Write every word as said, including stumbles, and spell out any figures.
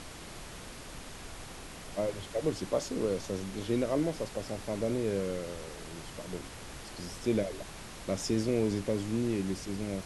Ouais, le Super Bowl, c'est passé, ouais. Ça, se- généralement, ça se passe en fin d'année, euh, le Super Bowl. Parce que c'était la, la, la saison aux États-Unis et les saisons